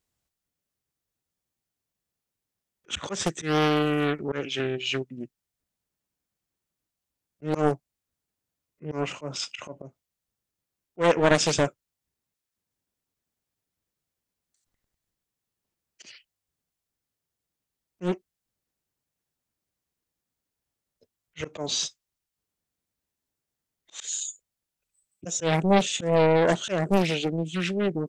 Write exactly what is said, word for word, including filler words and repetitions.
Je crois que c'était... Ouais, j'ai j'ai oublié. Non, non, je crois, je crois pas. Ouais, voilà, c'est ça. Mm, je pense. Là, c'est Arnaud, euh, après, Arnaud, j'ai jamais vu jouer, donc